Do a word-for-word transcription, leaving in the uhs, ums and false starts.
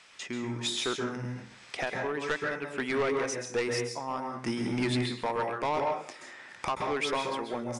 to certain categories recommended for you. I guess it's based on the music you've already bought. Popular songs are ones